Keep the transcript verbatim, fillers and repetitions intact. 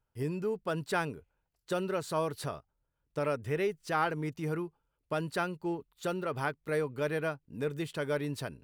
हिन्दू पञ्चाङ्ग चन्द्र सौर छ, तर धेरै चाड मितिहरू पञ्चाङ्गको चन्द्र भाग प्रयोग गरेर निर्दिष्ट गरिन्छन्।